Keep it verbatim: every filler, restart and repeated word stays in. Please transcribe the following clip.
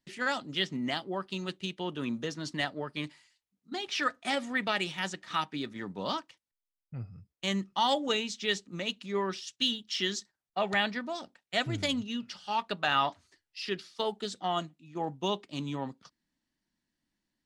If you're out and just networking with people, doing business networking, make sure everybody has a copy of your book. Mm-hmm. And always just make your speeches around your book. Everything mm-hmm. you talk about should focus on your book and your